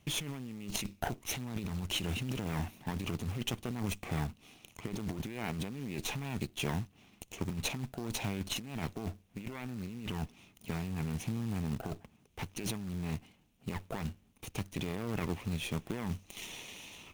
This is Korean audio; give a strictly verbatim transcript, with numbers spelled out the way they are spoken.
실모님이 집콕 생활이 너무 길어 힘들어요. 어디로든 훌쩍 떠나고 싶어요. 그래도 모두의 안전을 위해 참아야겠죠. 조금 참고 잘 지내라고 위로하는 의미로 여행하면 생각나는 곡 박재정님의 여권 부탁드려요 라고 보내주셨고요.